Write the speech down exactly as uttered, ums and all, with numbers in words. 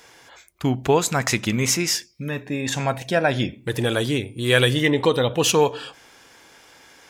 του πώς να ξεκινήσεις με τη σωματική αλλαγή. Με την αλλαγή. Η αλλαγή γενικότερα. Πόσο,